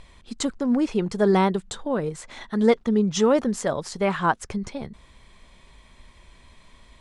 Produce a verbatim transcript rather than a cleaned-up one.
He took them with him to the land of toys and let them enjoy themselves to their heart's content.